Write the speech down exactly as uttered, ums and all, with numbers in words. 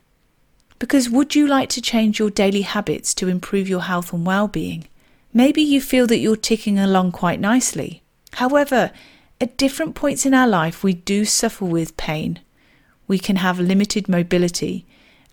Because would you like to change your daily habits to improve your health and well-being? Maybe you feel that you're ticking along quite nicely. However, at different points in our life, we do suffer with pain. We can have limited mobility,